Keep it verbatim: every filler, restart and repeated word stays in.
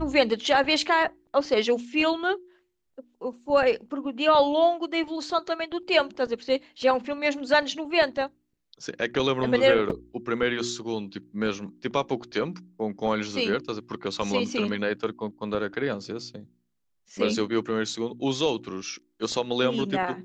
noventa, tu já vês que há, ou seja, o filme foi progrediu ao longo da evolução também do tempo, estás a perceber? Já é um filme mesmo dos anos noventa. Sim, é que eu lembro-me maneira... de ver o primeiro e o segundo, tipo, mesmo, tipo há pouco tempo, com, com olhos sim. de ver, estás a ver? Porque eu só me lembro de Terminator com, quando era criança, assim. Sim. Mas eu vi o primeiro e o segundo. Os outros, eu só me lembro, Ainda. tipo,